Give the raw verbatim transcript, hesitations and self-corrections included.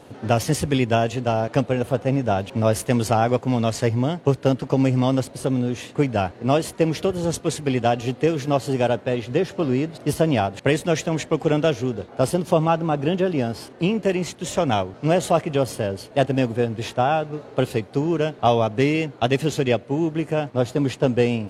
da sensibilidade da campanha da fraternidade. Nós temos a água como nossa irmã, portanto, como irmão, nós precisamos nos cuidar. Nós temos todas as possibilidades de ter os nossos igarapés despoluídos e saneados. Para isso, nós estamos procurando ajuda. Está sendo formada uma grande aliança interinstitucional. Não é só a arquidiocese, é também o governo do Estado, a prefeitura, a O A B, a Defensoria Pública. Nós temos também